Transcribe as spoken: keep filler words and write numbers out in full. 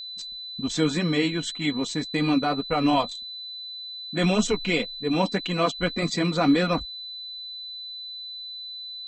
dos seus e-mails que vocês têm mandado para nós. Demonstra o quê? Demonstra que nós pertencemos à mesma